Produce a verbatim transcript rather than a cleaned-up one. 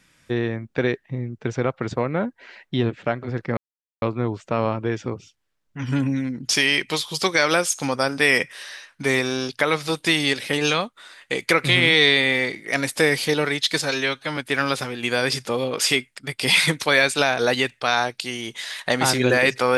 en, tre- en tercera persona y el Franco es el que más me gustaba de esos. Ujú. Sí, pues justo que hablas como tal de del Call of Duty y el Halo, eh, creo Ujú. que en este Halo Reach que salió que metieron las habilidades y todo, sí, de que podías la, la jetpack y la invisibilidad y Ándale. todo